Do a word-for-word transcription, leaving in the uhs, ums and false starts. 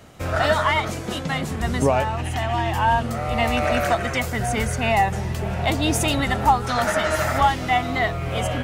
I actually keep both of them as right. well, so I, um, you know, we've, we've got the differences here. As you've seen with the Poll Dorsets, one, their look is